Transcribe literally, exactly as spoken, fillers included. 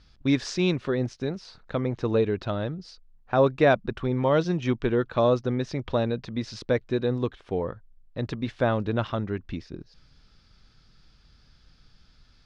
We have seen, for instance, coming to later times, how a gap between Mars and Jupiter caused a missing planet to be suspected and looked for, and to be found in a hundred pieces.